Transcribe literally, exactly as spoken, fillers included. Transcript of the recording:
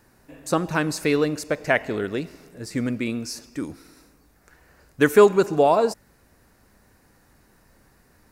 sometimes failing spectacularly, as human beings do. They're filled with laws